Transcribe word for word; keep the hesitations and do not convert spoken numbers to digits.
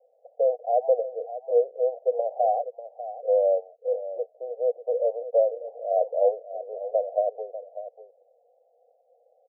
think I'm going to get straight into my hat and, and get through this for everybody. Um, always do this kind of halfway.